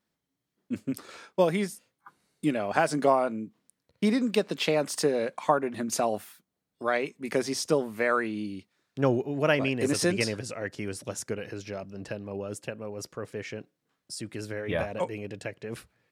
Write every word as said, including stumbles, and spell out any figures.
Well, he's, you know, hasn't gone, he didn't get the chance to harden himself, right? Because he's still very... No, what I mean what, is innocent? At the beginning of his arc, he was less good at his job than Tenma was. Tenma was proficient. Suk is very yeah. bad at oh. being a detective.